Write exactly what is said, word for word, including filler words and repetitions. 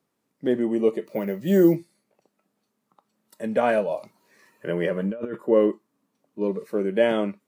maybe we look at point of view and dialogue. And then we have another quote a little bit further down.